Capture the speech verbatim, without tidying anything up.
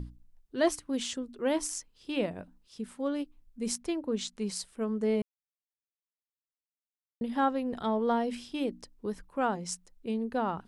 lest we should rest here. He fully distinguished this from the having our life hid with Christ in God.